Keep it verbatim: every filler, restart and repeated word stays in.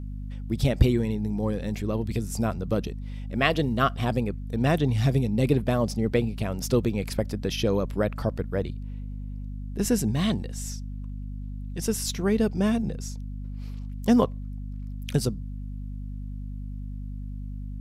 We can't pay you anything more than entry level because it's not in the budget. Imagine not having a imagine having a negative balance in your bank account and still being expected to show up red carpet ready. This is madness. It's a straight up madness. And look, as a